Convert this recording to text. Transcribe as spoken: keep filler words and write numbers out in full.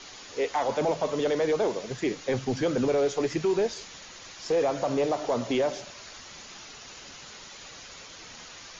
eh, agotemos los cuatro millones y medio de euros. Es decir, en función del número de solicitudes, serán también las cuantías